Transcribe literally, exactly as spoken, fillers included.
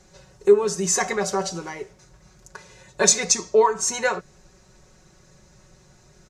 It was the second best match of the night. Next, you get to Orton Cena.